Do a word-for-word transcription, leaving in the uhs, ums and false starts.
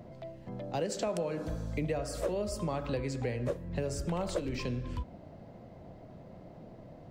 Arista Vault, India's first smart luggage brand, has a smart solution